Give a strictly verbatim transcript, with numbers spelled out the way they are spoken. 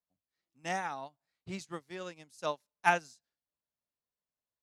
Now, he's revealing himself as